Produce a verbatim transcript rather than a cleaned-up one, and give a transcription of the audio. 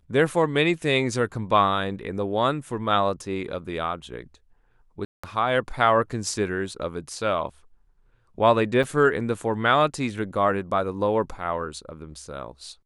Therefore, many things are combined in the one formality of the object, which the higher power considers of itself, while they differ in the formalities regarded by the lower powers of themselves.